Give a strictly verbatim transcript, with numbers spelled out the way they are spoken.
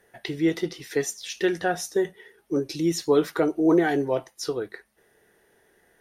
Er aktivierte die Feststelltaste und ließ Wolfgang ohne ein Wort zurück.